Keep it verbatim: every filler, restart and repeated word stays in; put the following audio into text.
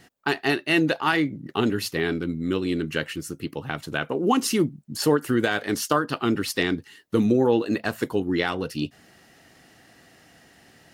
I, and and I understand the million objections that people have to that. But once you sort through that and start to understand the moral and ethical reality